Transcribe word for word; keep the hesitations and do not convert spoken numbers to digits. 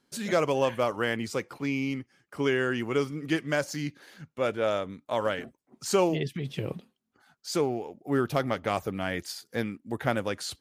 That's what you got to love about Rand. He's like clean, clear. He doesn't get messy. But um, all right. So he's pretty chilled. So we were talking about Gotham Knights, and we're kind of like